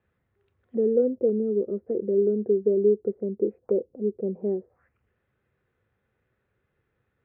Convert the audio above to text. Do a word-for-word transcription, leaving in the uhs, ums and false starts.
The loan tenure will affect the loan to value percentage that you can have